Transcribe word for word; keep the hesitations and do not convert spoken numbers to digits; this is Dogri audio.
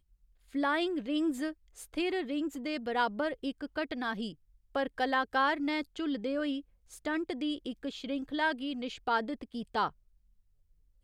फ्लाइंग रिंग्स स्थिर रिंग्स दे बराबर इक घटना ही, पर कलाकार ने झुल्लदे होई स्टंट दी इक श्रृंखला गी निष्पादित कीता।